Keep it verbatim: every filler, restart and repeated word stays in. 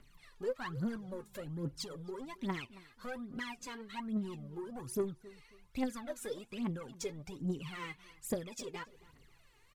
với khoảng hơn một phẩy một triệu mũi nhắc lại, hơn ba trăm hai mươi nghìn mũi bổ sung. Theo Giám đốc Sở Y tế Hà Nội Trần Thị Nhị Hà, Sở đã chỉ đạo